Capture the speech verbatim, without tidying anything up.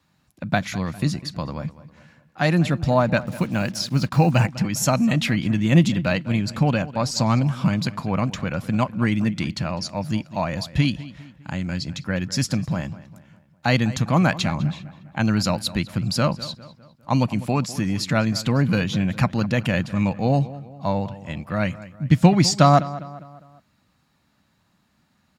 A Bachelor of Physics, by the way. Aidan's reply about the footnotes was a callback to his sudden entry into the energy debate when he was called out by Simon Holmes à Court on Twitter for not reading the details of the I S P, A E M O's Integrated System Plan. Aidan took on that challenge, and the results speak for themselves. I'm looking forward to the Australian story version in a couple of decades when we're all old and grey. Before we start...